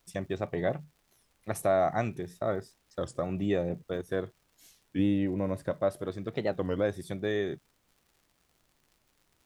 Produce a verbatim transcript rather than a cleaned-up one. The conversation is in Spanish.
sí empieza a pegar, hasta antes, ¿sabes? O sea, hasta un día puede ser, y uno no es capaz, pero siento que ya tomé la decisión de